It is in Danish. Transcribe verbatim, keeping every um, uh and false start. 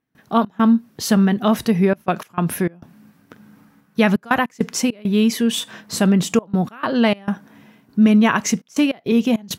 om ham, som man ofte hører folk fremføre. Jeg vil godt acceptere Jesus som en stor morallærer, men jeg accepterer ikke hans